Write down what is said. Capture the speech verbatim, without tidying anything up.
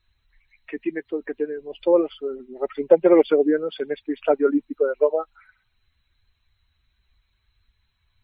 que tiene todo, que tenemos todos los, los representantes de los segovianos en este estadio olímpico de Roma.